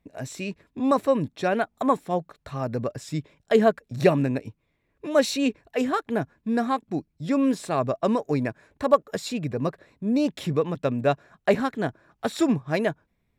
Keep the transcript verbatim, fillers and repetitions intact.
ꯑꯁꯤ ꯃꯐꯝꯆꯥꯅ ꯑꯃꯐꯥꯎ ꯊꯥꯗꯕ ꯑꯁꯤ ꯑꯩꯍꯥꯛ ꯌꯥꯝꯅ ꯉꯛꯏ ꯫ ꯃꯁꯤ ꯑꯩꯍꯥꯛꯅ ꯅꯍꯥꯛꯄꯨ ꯌꯨꯝꯁꯥꯕ ꯑꯃ ꯑꯣꯏꯅ ꯊꯕꯛ ꯑꯁꯤꯒꯤꯗꯃꯛ ꯅꯦꯛꯈꯤꯕ ꯃꯇꯝꯗ ꯑꯩꯍꯥꯛꯅ ꯑꯁꯨꯝꯍꯥꯏꯅ